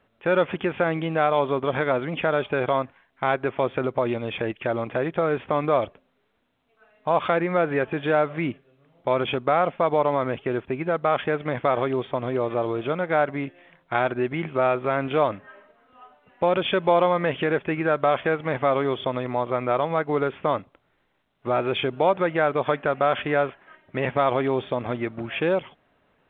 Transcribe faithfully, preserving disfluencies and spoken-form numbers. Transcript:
ترافیک سنگین در آزادراه قزوین کرج تهران حد فاصله پایان شهید کلانتری تا استاندارد. آخرین وضعیت جوی: بارش برف و باران و مه گرفتگی در برخی از محورهای استانهای آذربایجان غربی، اردبیل و زنجان. بارش باران و مه گرفتگی در برخی از محورهای استانهای مازندران و گلستان. وزش باد و گرد و خاک در برخی از محورهای استانهای بوشهر،